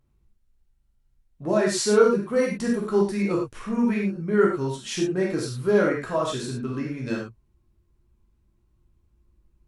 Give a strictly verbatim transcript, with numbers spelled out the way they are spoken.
Why, sir, the great difficulty of proving miracles should make us very cautious in believing them.